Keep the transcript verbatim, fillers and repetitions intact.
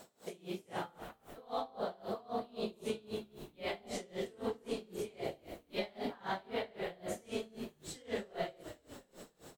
其小多闻功益精，言直诸境界，言达悦人心，是为